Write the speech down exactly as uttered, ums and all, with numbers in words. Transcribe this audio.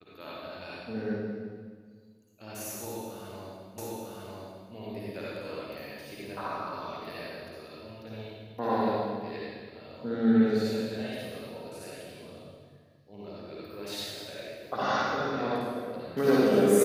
うん。ああ。うーん。ああ、ま、むじゃ、金